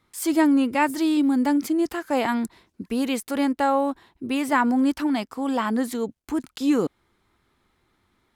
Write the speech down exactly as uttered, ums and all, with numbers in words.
सिगांनि गाज्रि मोन्दांथिनि थाखाय आं बे रेस्टुरेन्टाव बे जामुंनि थावनायखौ लानो जोबोद गियो।